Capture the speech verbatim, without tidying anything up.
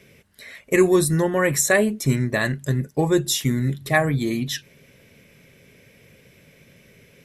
It was no more exciting than an overtuned carriage